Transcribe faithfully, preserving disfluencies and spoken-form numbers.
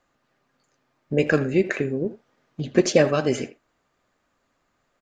Mais comme vu plus haut, il peut y avoir des éclats.